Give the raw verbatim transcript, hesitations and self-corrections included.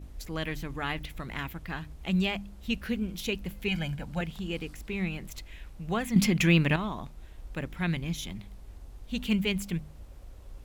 letters arrived from Africa, and yet he couldn't shake the feeling that what he had experienced wasn't a dream at all, but a premonition. He convinced him